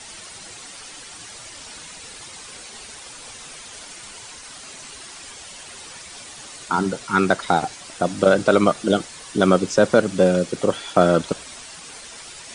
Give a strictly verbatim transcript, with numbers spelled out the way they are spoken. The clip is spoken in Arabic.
عندك عندك حق. طب انت لما لما لما بتسافر ب- بتروح